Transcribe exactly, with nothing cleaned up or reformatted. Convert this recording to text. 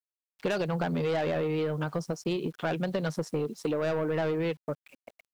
creo que nunca en mi vida había vivido una cosa así y realmente no sé si, si lo voy a volver a vivir porque